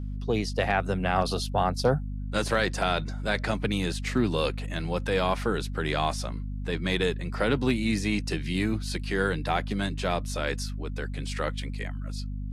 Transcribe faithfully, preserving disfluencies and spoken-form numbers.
pleased to have them now as a sponsor. That's right, Todd. That company is TrueLook, and what they offer is pretty awesome. They've made it incredibly easy to view, secure, and document job sites with their construction cameras.